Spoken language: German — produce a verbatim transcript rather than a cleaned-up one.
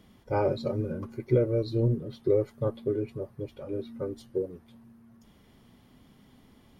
Da es eine Entwicklerversion ist, läuft natürlich noch nicht alles ganz rund.